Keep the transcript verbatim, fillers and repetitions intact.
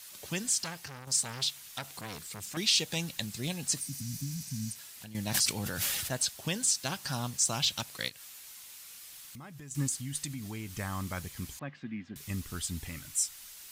Quince.com slash upgrade for free shipping and three sixty-five days on your next order. That's quince.com slash upgrade. My business used to be weighed down by the complexities of in-person payments.